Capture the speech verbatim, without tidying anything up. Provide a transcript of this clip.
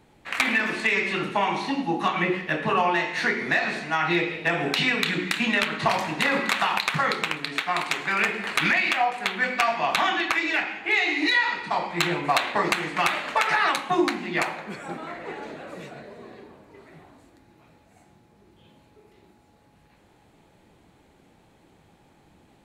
He never said to the pharmaceutical company and put all that trick medicine out here that will kill you. He never talked to them about personal responsibility. Madoff and ripped off a hundred billion dollars. He ain't never talked to him about personal responsibility. What kind of fools are y'all?